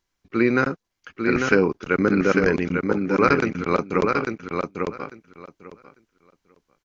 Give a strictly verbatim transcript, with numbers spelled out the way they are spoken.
disciplina el féu tremendament impopular entre la tropa.